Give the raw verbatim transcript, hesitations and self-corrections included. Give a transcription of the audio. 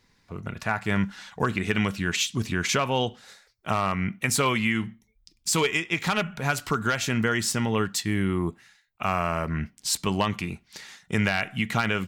and attack him, or you could hit him with your with your shovel. Um, and so you, so it, it kind of has progression very similar to um, Spelunky, in that you kind of